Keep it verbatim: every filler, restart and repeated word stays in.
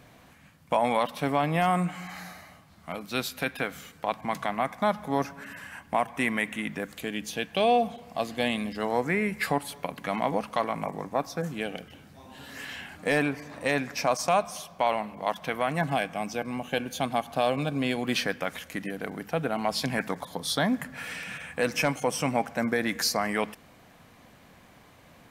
Պարոն Վարդևանյան, ձեզ թեթև պատմական ակնարկ, որ մարտի մեկի դեպքերից հետո ազգային ժողովի չորս պատգամավոր կալանավորված է եղել։ Էլ էլ չասած, պարոն Վարդևանյան, հայ անձեռնմխելիության հաղթահարումն էլ մի ուրիշ հետաքրքիր երևույթ է, դրա մասին հետո կխոսենք, էլ չեմ խոսում հոկտեմբերի քսաներորդ